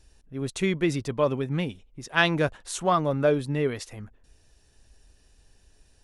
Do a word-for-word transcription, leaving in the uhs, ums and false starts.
He was too busy to bother with me. His anger swung on those nearest him.